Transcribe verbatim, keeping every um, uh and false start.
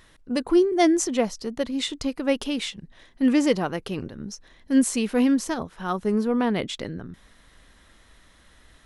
The Queen then suggested that he should take a vacation and visit other kingdoms and see for himself how things were managed in them.